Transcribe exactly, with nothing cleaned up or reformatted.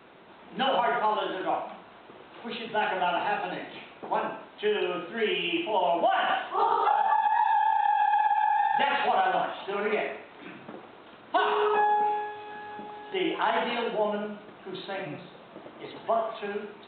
No hard collars at all. Push it back about a half an inch. One, two, three, four, one! That's what I want. Do it again. Ha! The ideal woman who sings is but to